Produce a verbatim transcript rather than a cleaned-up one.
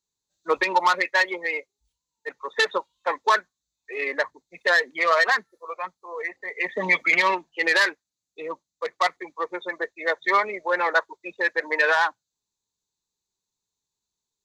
no tengo más detalles de, del proceso tal cual eh, la justicia lleva adelante. Por lo tanto, ese, esa es mi opinión general. Es pues, parte de un proceso de investigación y, bueno, la justicia determinará